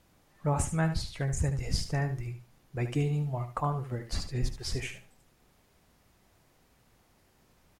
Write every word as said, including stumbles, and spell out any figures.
Rothman strengthened his standing by gaining more converts to his position.